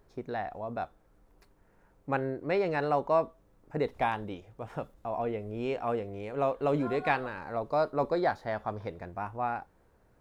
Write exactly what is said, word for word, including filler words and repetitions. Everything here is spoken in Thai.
คิดแหละว่าแบบมันไม่อย่างนั้นเราก็เผด็จการดิว่าแบบเอาเอาอย่างนี้เอาอย่างนี้เราเราอยู่ด้วยกันอ่ะเราก็เราก็อยากแชร์ความเห็นกันป่ะว่า